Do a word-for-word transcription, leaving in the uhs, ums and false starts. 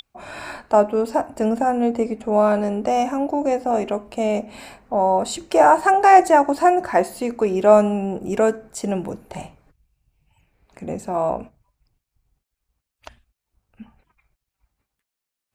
나도 사, 등산을 되게 좋아하는데 한국에서 이렇게 어, 쉽게 아, 산 가야지 하고 산 갈 수 있고 이런 이렇지는 못해. 그래서